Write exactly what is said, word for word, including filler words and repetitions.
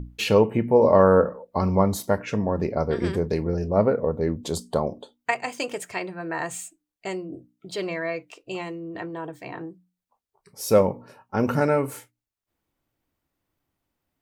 show people are on one spectrum or the other. Mm-hmm. Either they really love it or they just don't. I, I think it's kind of a mess and generic, and I'm not a fan. So I'm kind of